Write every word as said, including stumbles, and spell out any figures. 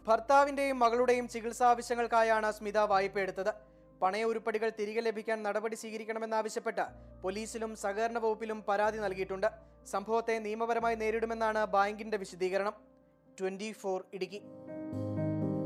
ഭർത്താവിന്റെയും മകളുടെയും ചികിത്സാവശ്യങ്ങൾക്കായാണ് സ്മിത വായ്പയെടുത്തത്. പണയ ഉരുപ്പടികൾ തിരികെ ലഭിക്കാൻ നടപടി സ്വീകരിക്കണമെന്നാവശ്യപ്പെട്ട് പോലീസിലും സഹകരണ വകുപ്പിലും പരാതി നൽകിയിട്ടുണ്ട്. സംഭവത്തെ നിയമപരമായി നേരിടുമെന്നാണ് ബാങ്കിന്റെ വിശദീകരണം. Twenty four Idukki.